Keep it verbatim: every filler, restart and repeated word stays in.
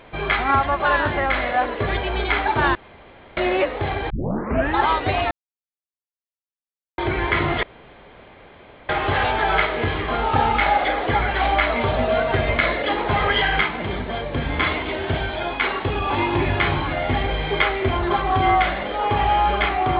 Ang haba pala ng sayo nila. thirty minutes pa. Oh, may...